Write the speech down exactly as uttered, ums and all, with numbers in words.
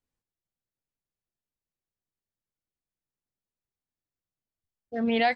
Pues mira